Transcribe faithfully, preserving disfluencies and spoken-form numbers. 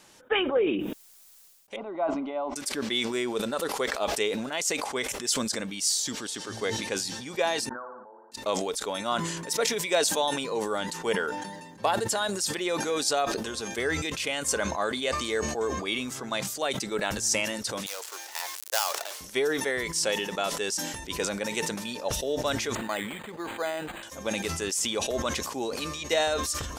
Beagley! Hey there guys and gals, it's your Beagley with another quick update, and when I say quick, this one's going to be super super quick because you guys know of what's going on, especially if you guys follow me over on Twitter. By the time this video goes up, there's a very good chance that I'm already at the airport waiting for my flight to go down to San Antonio for Packed Out. I'm very very excited about this because I'm going to get to meet a whole bunch of my YouTuber friends, I'm going to get to see a whole bunch of cool indie devs,